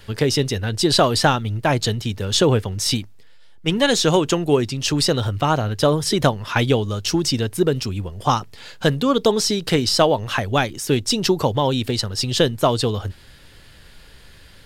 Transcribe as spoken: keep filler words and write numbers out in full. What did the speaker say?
我们可以先简单介绍一下明代整体的社会风气。明代的时候，中国已经出现了很发达的交通系统，还有了初级的资本主义文化，很多的东西可以销往海外，所以进出口贸易非常的兴盛，造就了很